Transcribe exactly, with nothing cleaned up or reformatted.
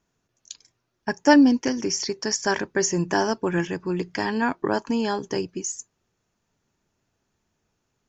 Actualmente el distrito está representado por el Republicano Rodney L. Davis.